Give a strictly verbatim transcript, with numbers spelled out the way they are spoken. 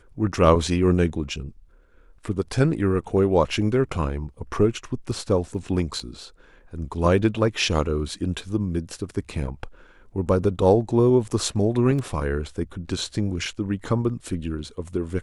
were drowsy or negligent, for the ten Iroquois watching their time approached with the stealth of lynxes, and glided like shadows into the midst of the camp, where by the dull glow of the smouldering fires they could distinguish the recumbent figures of their victims.